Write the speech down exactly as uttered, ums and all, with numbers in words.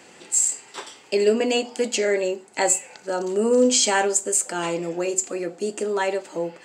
Illuminate the journey as the moon shadows the sky and awaits for your beacon light of hope